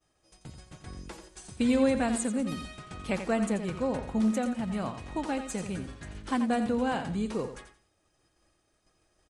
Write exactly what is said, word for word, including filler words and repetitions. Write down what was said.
브이오에이 방송은 객관적이고 공정하며 포괄적인 한반도와 미국,